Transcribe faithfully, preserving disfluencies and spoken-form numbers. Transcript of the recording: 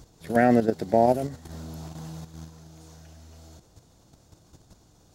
It's rounded at the bottom.